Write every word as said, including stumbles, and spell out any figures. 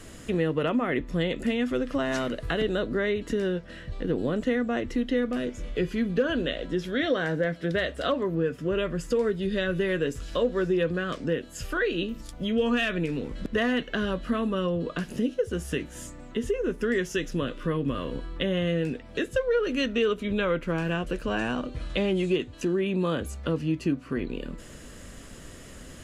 email, but I'm already paying paying for the cloud. I didn't upgrade to, is it one terabyte, two terabytes? If you've done that, just realize after that's over with, whatever storage you have there that's over the amount that's free, you won't have anymore. That uh, promo, I think it's a six, it's either three or six month promo, and it's a really good deal if you've never tried out the cloud, and you get three months of YouTube Premium.